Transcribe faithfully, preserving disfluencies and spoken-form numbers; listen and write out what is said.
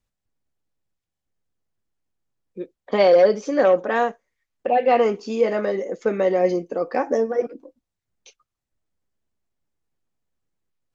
É, eu disse, não, pra, pra garantir, era melhor, foi melhor a gente trocar, né? Vai que